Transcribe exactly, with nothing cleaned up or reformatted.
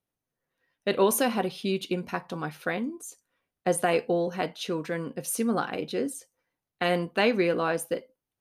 It also had a huge impact on my friends, as they all had children of similar ages, and they realized that